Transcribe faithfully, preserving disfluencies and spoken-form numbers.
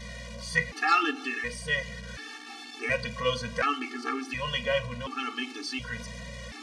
Sick talent, did I say? They had to close it down because I was the only guy who knew how to make the secret.